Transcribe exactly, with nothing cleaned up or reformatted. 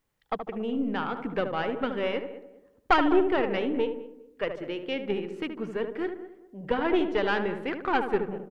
اپنی ناک دبائے بغیر پالی کرنئی میں کچرے کے ڈھیر سے گزر کر گاڑی چلانے سے قاصر ہوں۔